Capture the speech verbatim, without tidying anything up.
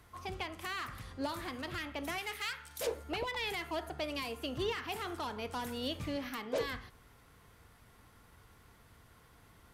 เช่นกันค่ะลองหันมาทานกันได้นะคะไม่ว่าในอนาคตจะเป็นยังไงสิ่งที่อยากให้ทำก่อนในตอนนี้คือหันมา